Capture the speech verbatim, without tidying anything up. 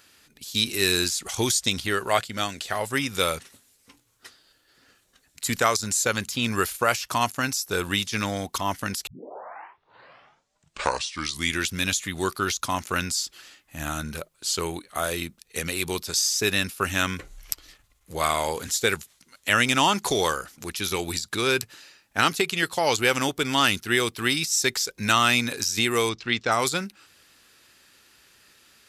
he is hosting here at Rocky Mountain Calvary the two thousand seventeen Refresh Conference, the regional conference, pastors, leaders, ministry workers conference. And so I am able to sit in for him while instead of airing an encore, which is always good. And I'm taking your calls. We have an open line, three oh three, six nine zero, three thousand.